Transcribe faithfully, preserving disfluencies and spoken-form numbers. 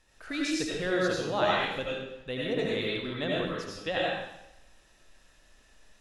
increase the cares of life, but they mitigate the remembrance of death.